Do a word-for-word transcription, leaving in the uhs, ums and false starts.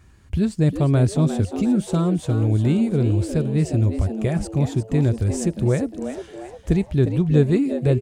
Plus d'informations sur qui nous sommes, sur nos livres, nos services et nos podcasts, consultez notre site web w w w point delta